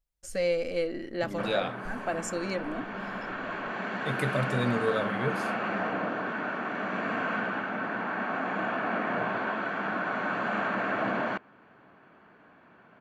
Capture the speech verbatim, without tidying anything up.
el- la Ya. fortuna para subir, ¿no? ¿En qué parte de Noruega vives?